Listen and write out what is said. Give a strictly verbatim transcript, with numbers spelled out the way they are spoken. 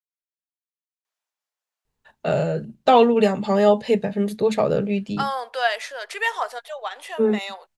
呃，道路两旁要配百分之多少的绿地？嗯，对，是的，这边好像就完全嗯。没有